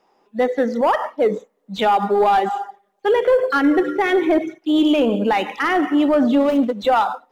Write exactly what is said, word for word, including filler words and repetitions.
This is what his job was. So let us understand his feeling, like as he was doing the job.